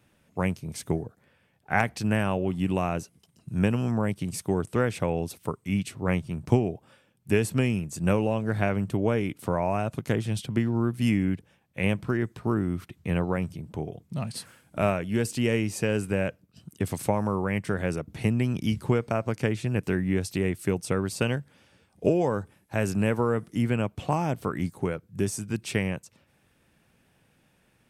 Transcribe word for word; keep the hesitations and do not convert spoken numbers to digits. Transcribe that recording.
ranking score. Act Now will utilize minimum ranking score thresholds for each ranking pool. This means no longer having to wait for all applications to be reviewed and pre-approved in a ranking pool. Nice. Uh, U S D A says that if a farmer or rancher has a pending E Q I P application at their U S D A Field Service Center or has never even applied for E Q I P, this is the chance